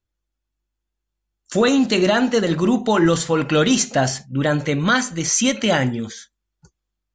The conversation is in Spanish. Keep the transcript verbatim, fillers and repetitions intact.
Fue integrante del grupo Los Folkloristas durante más de siete años.